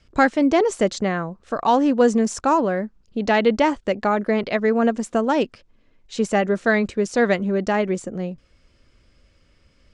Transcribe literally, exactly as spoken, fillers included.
Parfen Denisich now, for all he was no scholar, he died a death that God grant every one of us the like, she said, referring to a servant who had died recently.